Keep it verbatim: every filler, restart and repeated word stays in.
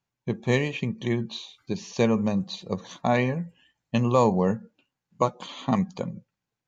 The parish includes the settlements of Higher and Lower Buckhampton.